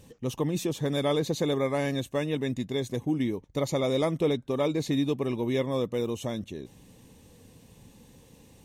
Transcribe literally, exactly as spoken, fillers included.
Los comicios generales se celebrarán en España el veintitrés de julio, tras el adelanto electoral decidido por el gobierno de Pedro Sánchez.